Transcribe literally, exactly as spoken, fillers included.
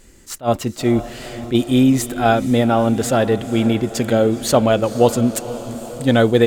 started to be eased, uh, me and Alan decided we needed to go somewhere that wasn't, you know, within